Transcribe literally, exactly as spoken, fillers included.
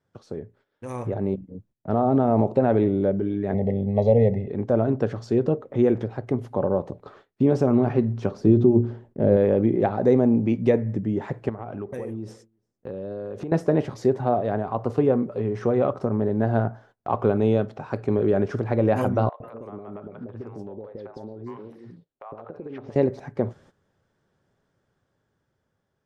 شخصيه. اه. يعني انا انا مقتنع بال... بال... يعني بالنظريه دي. انت لو انت شخصيتك هي اللي بتتحكم في قراراتك. في مثلا واحد شخصيته آه، بي- دايما بجد بيحكم عقله ايوه. كويس. آه، في ناس تانية شخصيتها يعني عاطفيه شويه اكتر من انها عقلانيه، بتتحكم يعني تشوف الحاجه اللي هي حبها ايوه. اكتر ما ما ما ما ما تدرك الموضوع كويس. فاهم قصدي؟ فاعتقد ان الشخصيه اللي بتتحكم